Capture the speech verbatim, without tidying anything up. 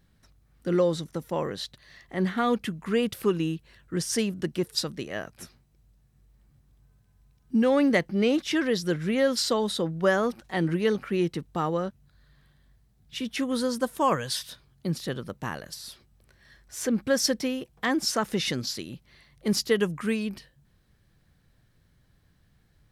the laws of the forest, and how to gratefully receive the gifts of the earth. Knowing that nature is the real source of wealth and real creative power, she chooses the forest instead of the palace. Simplicity and sufficiency instead of greed